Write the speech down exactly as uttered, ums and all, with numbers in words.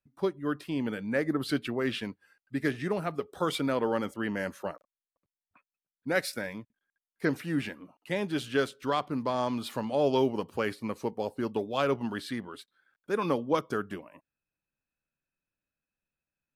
put your team in a negative situation because you don't have the personnel to run a three-man front. Next thing, confusion. Kansas just dropping bombs from all over the place on the football field to wide open receivers. They don't know what they're doing.